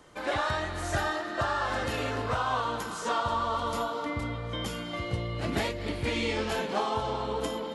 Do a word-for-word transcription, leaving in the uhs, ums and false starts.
Done somebody wrong song and make me feel at home.